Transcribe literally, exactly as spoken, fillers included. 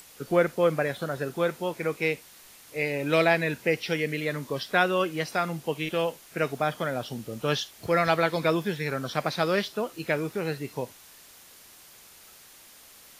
el cuerpo, en varias zonas del cuerpo. Creo que eh, Lola en el pecho y Emilia en un costado, y ya estaban un poquito preocupadas con el asunto. Entonces fueron a hablar con Caduceus y dijeron, nos ha pasado esto, y Caduceus les dijo,